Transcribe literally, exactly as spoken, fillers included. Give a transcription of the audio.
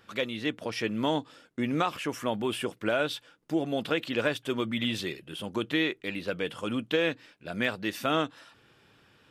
organiser prochainement une marche au flambeau sur place pour montrer qu'il reste mobilisé. De son côté, Elisabeth Redoutet, la mère défunt,